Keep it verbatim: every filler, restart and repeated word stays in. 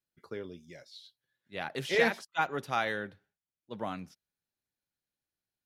clearly, yes. Yeah, if Shaq's if, got retired, LeBron's